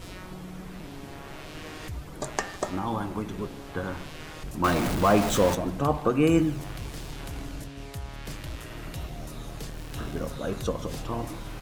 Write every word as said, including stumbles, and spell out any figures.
Now I'm going to put uh, my white sauce on top again. A bit of white sauce on top.